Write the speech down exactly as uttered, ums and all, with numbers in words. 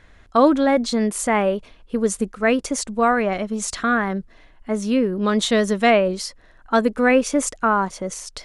Old legends say he was the greatest warrior of his time, as you, Monsieur Sauvage, are the greatest artist.